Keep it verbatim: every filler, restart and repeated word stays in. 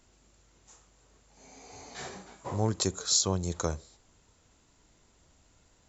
мультик соника